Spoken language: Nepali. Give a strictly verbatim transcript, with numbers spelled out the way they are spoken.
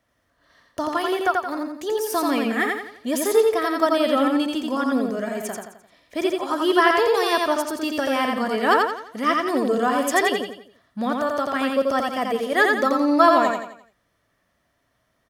तपाईँले त अन्तिम समयमा यसरी काम गर्ने रणनीति गर्नुहुँदो रहेछ। फेरि अघिबाटै नयाँ प्रस्तुति तयार गरेर राख्नुहुँदो रहेछ नि। म त तपाईँको तरिका देखेर दङ्ग भएँ।